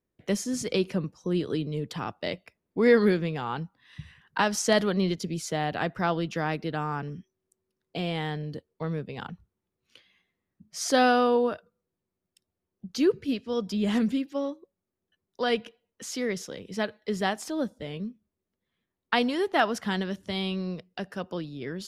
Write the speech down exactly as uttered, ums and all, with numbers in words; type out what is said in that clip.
This is a completely new topic. We're moving on. I've said what needed to be said. I probably dragged it on, and we're moving on. So, do people D M people? Like, seriously, is that is that still a thing? I knew that that was kind of a thing a couple years